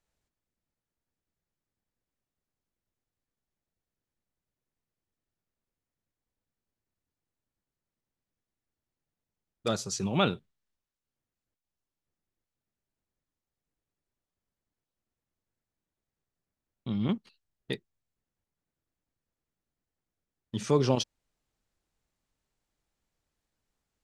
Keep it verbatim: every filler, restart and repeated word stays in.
Bah, ça, c'est normal. Mhm. Et il faut que j'enchaîne.